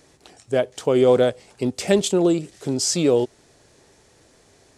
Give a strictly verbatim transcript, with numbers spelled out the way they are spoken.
that Toyota intentionally concealed